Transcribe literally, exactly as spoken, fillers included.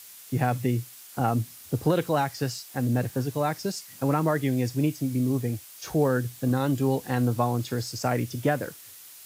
You have the um, the political axis and the metaphysical axis. And what I'm arguing is we need to be moving toward the non-dual and the voluntarist society together.